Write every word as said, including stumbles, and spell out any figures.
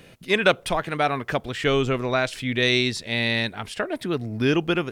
ended up talking about on a couple of shows over the last few days, and I'm starting to do a little bit of